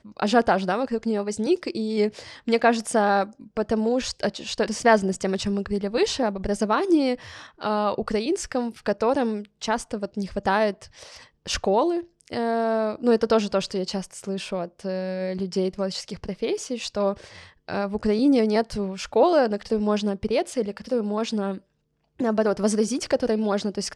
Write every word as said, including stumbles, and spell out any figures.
ажиотаж, да, вокруг нее возник, и мне кажется, потому что, что это связано с тем, о чем мы говорили выше, об образовании э, украинском, в котором часто вот не хватает школы. Э, ну, это тоже то, что я часто слышу от э, людей творческих профессий, что э, в Украине нет школы, на которую можно опереться или которую можно, наоборот, возразить, которой можно, то есть